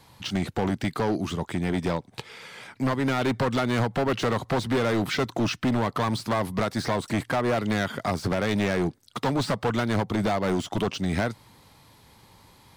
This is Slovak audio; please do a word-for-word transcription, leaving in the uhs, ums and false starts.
politikov už roky nevidel. Novinári podľa neho po večeroch pozbierajú všetku špinu a klamstvá v bratislavských kaviarniach a zverejnia ju. K tomu sa podľa neho pridávajú skutoční herci